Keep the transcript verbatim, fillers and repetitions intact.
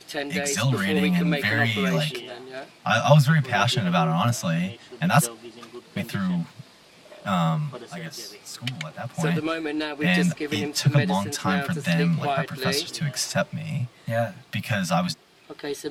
ten days before we can make very, an operation. Like, then, yeah? I, I was very passionate about it, honestly, and that's me through, um, I guess, school at that point. So at the moment now, we've and just given him some medicine. It took a long time for them, like my professors, to accept me. Yeah. Because I was. Okay, so